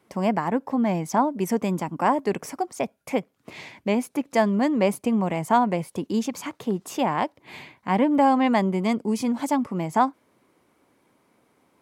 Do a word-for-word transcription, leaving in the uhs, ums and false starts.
동해 마루코메에서 미소된장과 누룩소금 세트, 메스틱 전문 메스틱몰에서 메스틱 이십사 케이 치약, 아름다움을 만드는 우신 화장품에서